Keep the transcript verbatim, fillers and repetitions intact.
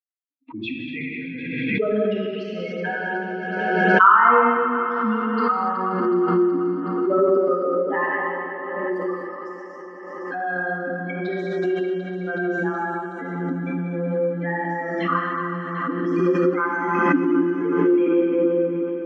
Would you take it? one hundred percent. Um, I keep on the logo that goes across. Um, and just being myself and, and knowing that sometimes we see the process.